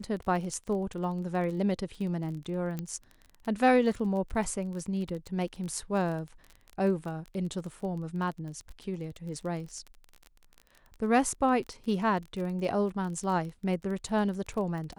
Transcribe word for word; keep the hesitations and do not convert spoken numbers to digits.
entered by his thought along the very limit of human endurance, and very little more pressing was needed to make him swerve over into the form of madness peculiar to his race. The respite he had during the old man's life made the return of the torment